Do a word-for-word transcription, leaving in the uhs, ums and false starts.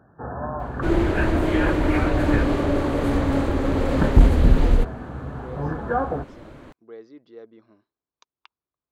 Brazil dua bi ho.